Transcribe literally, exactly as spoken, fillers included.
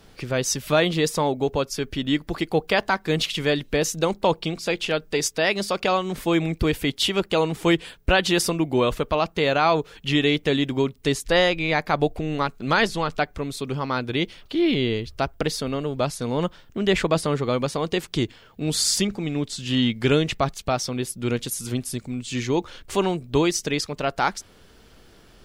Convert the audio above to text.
Que vai, se vai em direção ao gol, pode ser perigo, porque qualquer atacante que tiver ali perto, se der um toquinho, consegue tirar do Ter Stegen, só que ela não foi muito efetiva, porque ela não foi pra direção do gol, ela foi pra lateral direita ali do gol do Ter Stegen, e acabou com um, mais um ataque promissor do Real Madrid, que tá pressionando o Barcelona, não deixou o Barcelona jogar. O Barcelona teve, o quê? Uns cinco minutos de grande participação desse, durante esses vinte e cinco minutos de jogo, que foram dois, três contra-ataques.